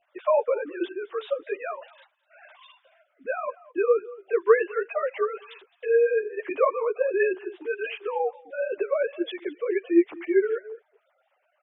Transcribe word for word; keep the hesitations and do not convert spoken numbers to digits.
open and using it for something else. Now, you know, the Razer Tartarus, uh, if you don't know what that is, it's an additional uh, device that you can plug into your computer.